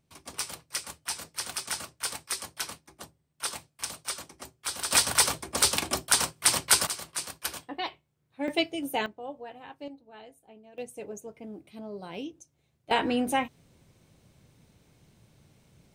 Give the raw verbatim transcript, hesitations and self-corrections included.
Okay, perfect example. What happened was I noticed it was looking kind of light. That means I